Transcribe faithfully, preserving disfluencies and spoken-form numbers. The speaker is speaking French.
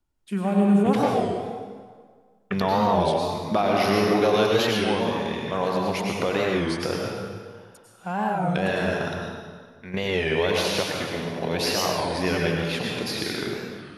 Tu vas aller le voir? Non, malheureusement. Bah, je regarderai de chez moi, mais malheureusement, je peux pas aller au stade. Ah, ok. Euh, mais ouais, j'espère qu'ils vont réussir à imposer la malédiction parce que